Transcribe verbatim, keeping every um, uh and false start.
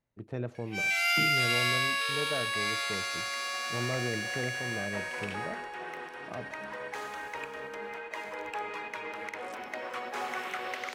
bir telefonla. Yani onların ne derdi olursa olsun. Onlar beni bir telefonla aradıklarında abi